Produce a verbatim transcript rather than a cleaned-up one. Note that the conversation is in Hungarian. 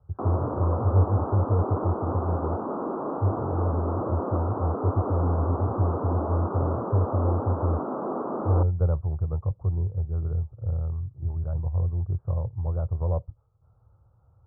De nem fogunk ebben kapkodni, egyelőre jó irányba haladunk, és a magát az alap